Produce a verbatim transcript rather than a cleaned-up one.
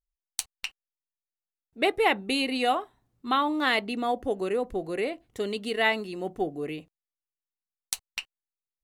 Bepe abiriyo ma ong'adi ma opogore opogore to nigi rangi mopogore.